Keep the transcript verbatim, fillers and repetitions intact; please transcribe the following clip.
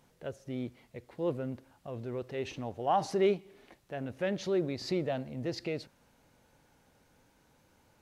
That's the equivalent of the rotational velocity. Then eventually we see then in this case